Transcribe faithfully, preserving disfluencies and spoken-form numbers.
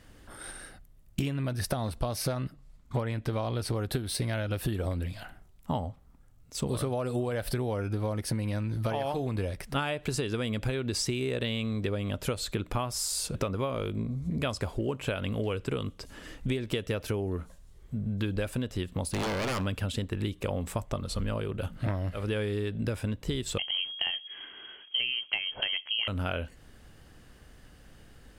In med distanspassen, var det intervaller så var det tusingar eller fyrahundringar. Ja. Så och så var det år efter år. Det var liksom ingen variation ja, direkt. Nej, precis. Det var ingen periodisering, det var inga tröskelpass, utan det var ganska hård träning året runt. Vilket jag tror du definitivt måste göra, men kanske inte lika omfattande som jag gjorde. Mm. För jag är definitivt så den här